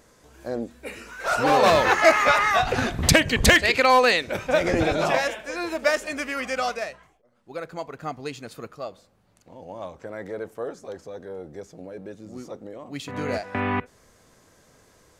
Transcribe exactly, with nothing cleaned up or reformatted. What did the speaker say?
And take it, take, take it. it all in. Take it in your mouth. This is the best interview we did all day. We're gonna come up with a compilation that's for the clubs. Oh wow! Can I get it first, like so I could get some white bitches we, to suck me off? We should do that.